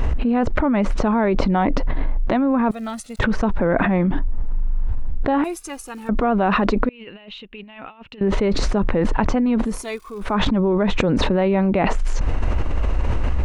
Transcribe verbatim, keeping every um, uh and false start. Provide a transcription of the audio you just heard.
He has promised to hurry tonight, then we will have a nice little supper at home. The hostess and her brother had agreed that there should be no after-the-theatre suppers at any of the so-called fashionable restaurants for their young guests.